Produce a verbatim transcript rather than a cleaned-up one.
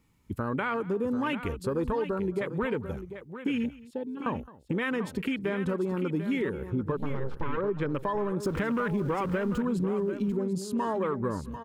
He found out they didn't like it, so they told them to get rid of them. He said no. He managed to keep them till the end of the year. He put them in storage, and the following September he brought them to his new, even smaller room.